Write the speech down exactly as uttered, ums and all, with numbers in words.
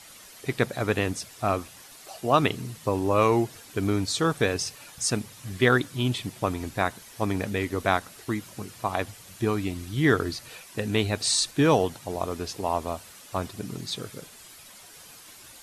picked up evidence of plumbing below the moon's surface, some very ancient plumbing, in fact, plumbing that may go back three point five billion years, that may have spilled a lot of this lava onto the moon's surface.